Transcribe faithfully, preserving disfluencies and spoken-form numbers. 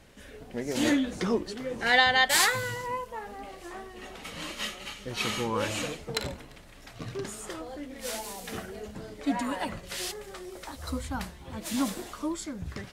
Can we get a ghost? Da, da, da, da, da. It's your boy. Dude, do it like, like closer up. Like, no, closer.